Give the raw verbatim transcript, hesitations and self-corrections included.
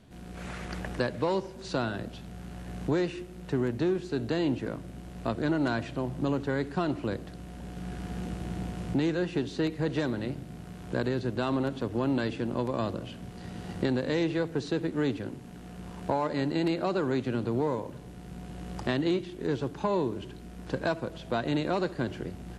that both sides wish to reduce the danger of international military conflict. Neither should seek hegemony, that is, the dominance of one nation over others, in the Asia-Pacific region or in any other region of the world, and each is opposed to efforts by any other country